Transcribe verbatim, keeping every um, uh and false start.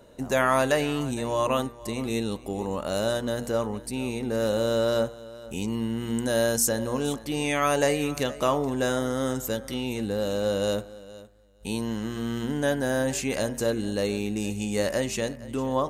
زد عليه ورتل القرآن ترتيلا إنا سنلقي عليك قولا ثقيلا إن ناشئة الليل هي أشد